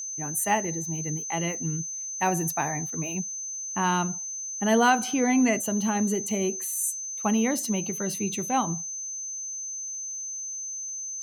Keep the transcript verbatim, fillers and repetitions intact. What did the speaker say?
on set. It is made in the edit. And that was inspiring for me. Um, and I loved hearing that sometimes it takes twenty years to make your first feature film.